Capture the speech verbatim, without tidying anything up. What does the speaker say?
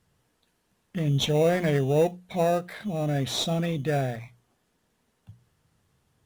Enjoying a rope park on a sunny day.